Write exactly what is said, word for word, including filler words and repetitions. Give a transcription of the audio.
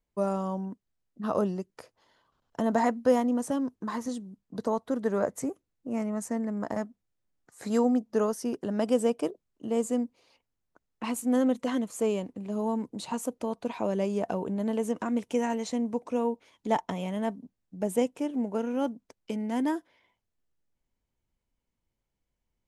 وآمم هاقول لِك، أنا باحب يعني مثلًا ما أحسّش بتوتُّر دلوقتي، يعني مثلًا لمّا أب في يومي الدراسي لمّا آجي أذاكر لازم أحس إن أنا مرتاحة نفسيًا، اللي هو مش حاسة بتوتُّر حواليّا أو إن أنا لازم أعمل كده علشان بُكرة و لأ، يعني أنا باذاكر مجرّد إن أنا